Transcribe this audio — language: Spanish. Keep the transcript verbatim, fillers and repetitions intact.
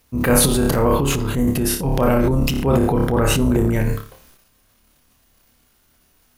en casos de trabajos urgentes o para algún tipo de corporación gremial.